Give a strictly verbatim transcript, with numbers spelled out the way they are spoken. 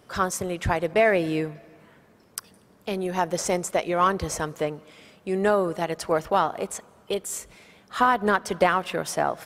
constantly try to bury you, and you have the sense that you're onto something, you know that it's worthwhile. It's, it's hard not to doubt yourself.